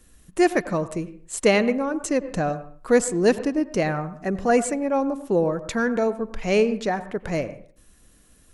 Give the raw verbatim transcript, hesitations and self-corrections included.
Difficulty. Standing on tiptoe, Chris lifted it down and placing it on the floor, turned over page after page.